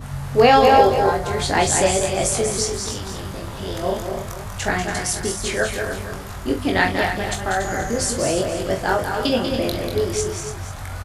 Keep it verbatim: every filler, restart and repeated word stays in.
Well, old Rogers, I said, as soon as he came within hail, trying to speak cheerfully, you cannot get much farther this way without eating a bit at least.